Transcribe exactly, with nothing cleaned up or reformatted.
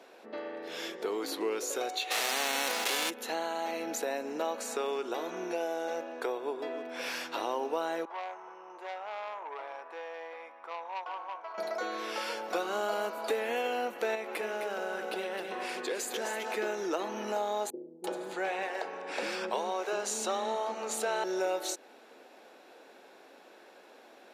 Those were such happy times and not so long ago. How I wonder where they go. But they're back again, just like a long lost friend. All the songs I love